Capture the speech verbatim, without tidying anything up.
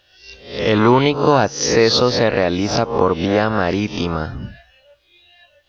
El único acceso se realiza por vía marítima.